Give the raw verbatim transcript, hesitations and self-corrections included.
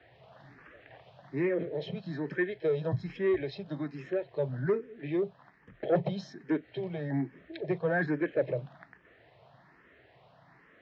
Et ensuite, ils ont très vite identifié le site de Gaudissart comme le lieu propice de tous les décollages de deltaplane.